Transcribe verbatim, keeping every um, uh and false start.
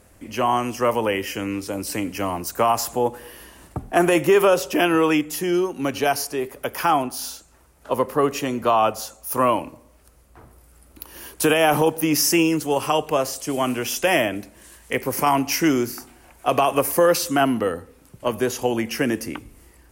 John's Revelations and Saint John's Gospel. And they give us generally two majestic accounts of approaching God's throne. Today, I hope these scenes will help us to understand a profound truth about the first member of this Holy Trinity,